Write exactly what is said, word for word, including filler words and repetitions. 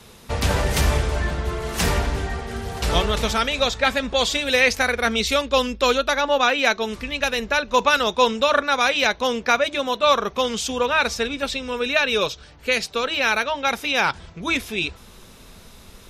Con nuestros amigos que hacen posible esta retransmisión, con Toyota Gamo Bahía, con Clínica Dental Copano, con Dorna Bahía, con Cabello Motor, con Surogar, Servicios Inmobiliarios, Gestoría Aragón García, Wifi,